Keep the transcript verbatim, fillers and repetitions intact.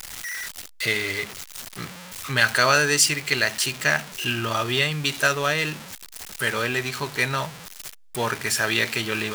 eh, me acaba de decir que la chica lo había invitado a él, pero él le dijo que no, porque sabía que yo le iba